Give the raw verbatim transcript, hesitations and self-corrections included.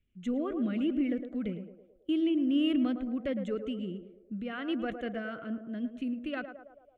ಜೋರ್ ಮಳಿ ಬೀಳದ್ ಕೂಡೆ ಇಲ್ಲಿ ನೀರ್ ಮತ್ ಊಟದ ಜೊತೆಗೆ ಬ್ಯಾನಿ ಬರ್ತದ ಅಂತ ನಂಗೆ ಚಿಂತೆ ಆಗ್